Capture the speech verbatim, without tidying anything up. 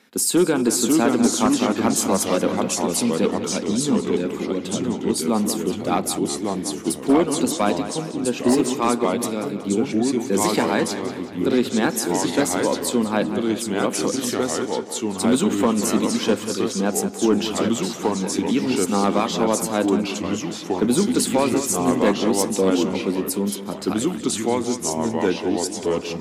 Das Zögern des sozialdemokratischen Kanzlers bei der Unterstützung der Ukraine und der Verurteilung Russlands führt dazu, dass Polen und das Baltikum in der Schlüsselfrage unserer Regierung der Sicherheit Friedrich Merz für die bessere Option halten. Zum Besuch von C D U-Chef Friedrich Merz in Polen schreibt die regierungsnahe Warschauer Zeitung: Der Besuch des Vorsitzenden der größten deutschen Oppositionspartei